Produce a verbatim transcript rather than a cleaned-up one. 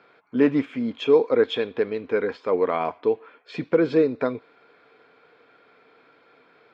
L'edificio, recentemente restaurato, si presenta